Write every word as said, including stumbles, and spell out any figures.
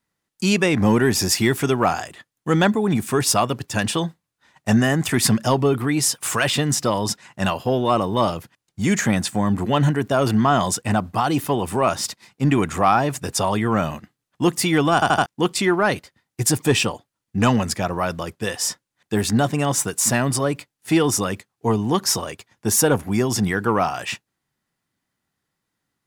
eBay Motors is here for the ride. Remember when you first saw the potential? And then through some elbow grease, fresh installs, and a whole lot of love, you transformed one hundred thousand miles and a body full of rust into a drive that's all your own. Look to your left. Look to your right. It's official. No one's got a ride like this. There's nothing else that sounds like, feels like, or looks like the set of wheels in your garage.